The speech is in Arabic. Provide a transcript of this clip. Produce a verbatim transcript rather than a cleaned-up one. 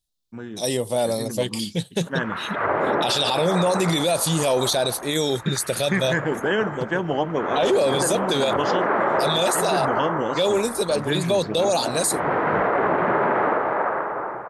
ايوه فعلا انا عايزين نبقى فاكر. بوليس، اشمعنى؟ عشان الحرامية بنقعد نجري بقى فيها ومش عارف ايه ونستخبى. دايما بيبقى فيها مغامره واكشن، ايوه واحنا بالظبط بقى. البشر اما بنحب لسه المغامره جو اصلا، ان انت تبقى البوليس بقى ادفنتشر وتدور وكده. على الناس